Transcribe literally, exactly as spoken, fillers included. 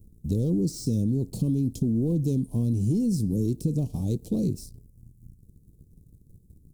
there was Samuel coming toward them on his way to the high place.